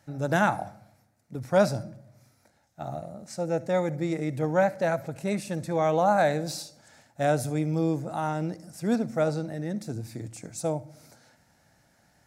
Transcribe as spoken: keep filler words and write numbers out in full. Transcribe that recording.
the now, the present, uh, so that there would be a direct application to our lives as we move on through the present and into the future. So